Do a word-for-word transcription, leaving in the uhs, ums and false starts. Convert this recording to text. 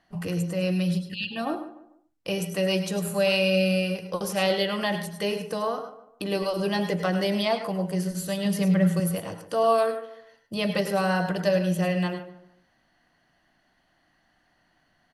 que este mexicano, este de hecho fue, o sea, él era un arquitecto y luego durante pandemia como que su sueño siempre fue ser actor y empezó a protagonizar en algo.